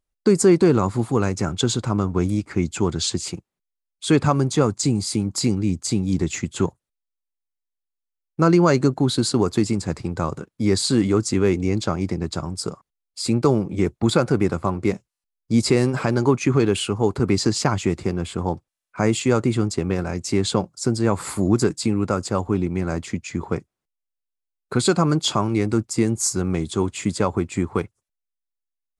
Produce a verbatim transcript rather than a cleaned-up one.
对这一对老夫妇来讲，这是他们唯一可以做的事情，所以他们就要尽心尽力尽意的去做。那另外一个故事是我最近才听到的，也是有几位年长一点的长者，行动也不算特别的方便。以前还能够聚会的时候，特别是下雪天的时候，还需要弟兄姐妹来接送，甚至要扶着进入到教会里面来去聚会。可是他们常年都坚持每周去教会聚会。